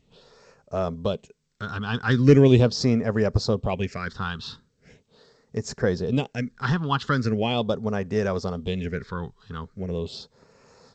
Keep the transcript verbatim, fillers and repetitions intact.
Um, but I, I, I literally have seen every episode probably five times. It's crazy. And not, I, I haven't watched Friends in a while, but when I did, I was on a binge of it for, you know, one of those